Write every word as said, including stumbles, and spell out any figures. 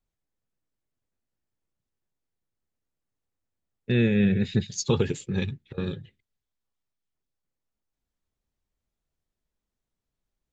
うん、そうですね。うん。